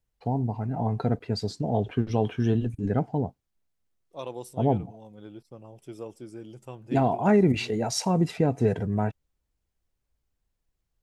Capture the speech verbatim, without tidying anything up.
Şu anda hani Ankara piyasasında altı yüz altı yüz elli lira falan. Arabasına göre Ama muamele lütfen, altı yüz altı yüz elli tam ya değildir ayrı bir şey. yani. Ya sabit fiyat veririm ben.